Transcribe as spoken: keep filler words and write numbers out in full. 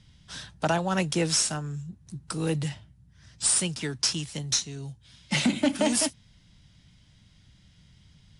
but I want to give some good sink your teeth into goose